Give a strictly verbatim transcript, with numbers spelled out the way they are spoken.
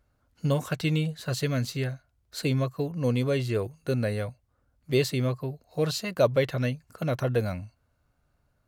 न' खाथिनि सासे मानसिया सैमाखौ न'नि बायजोआव दोन्नायाव बे सैमाखौ हरसे गाब्बाय थानाय खोनाथारदों आं।